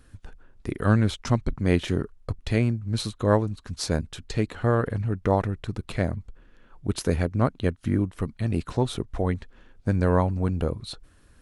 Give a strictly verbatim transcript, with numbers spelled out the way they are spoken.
the earnest trumpet major obtained Missus Garland's consent to take her and her daughter to the camp, which they had not yet viewed from any closer point than their own windows.